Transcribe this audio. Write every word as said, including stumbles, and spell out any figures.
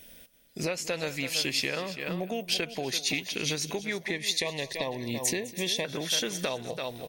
Zastanowiwszy się, mógł przypuścić, że zgubił pierścionek na ulicy, wyszedłszy z domu.